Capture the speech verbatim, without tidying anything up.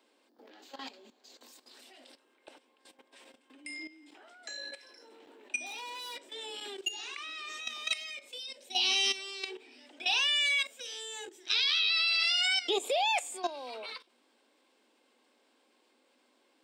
¿Qué es eso?